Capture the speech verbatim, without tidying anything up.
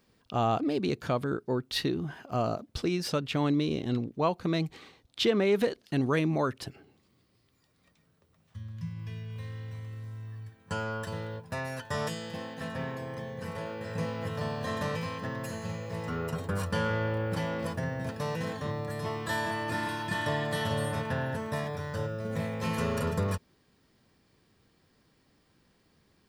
uh, maybe a cover or two. Uh, please uh, join me in welcoming Jim Avett and Ray Morton.